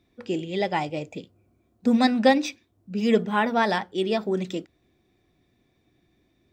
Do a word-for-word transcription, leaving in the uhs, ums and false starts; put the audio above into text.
के लिए लगाए गए थे। धूमनगंज भीड़ भाड़ वाला एरिया होने के